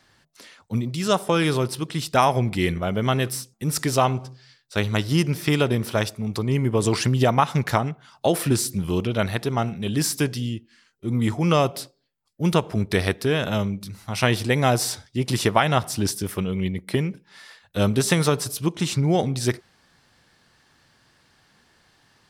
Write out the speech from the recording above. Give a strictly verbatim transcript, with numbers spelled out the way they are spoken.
Und in dieser Folge soll es wirklich darum gehen, weil wenn man jetzt insgesamt, sage ich mal, jeden Fehler, den vielleicht ein Unternehmen über Social Media machen kann, auflisten würde, dann hätte man eine Liste, die irgendwie hundert Unterpunkte hätte, ähm, wahrscheinlich länger als jegliche Weihnachtsliste von irgendwie einem Kind. Ähm, deswegen soll es jetzt wirklich nur um diese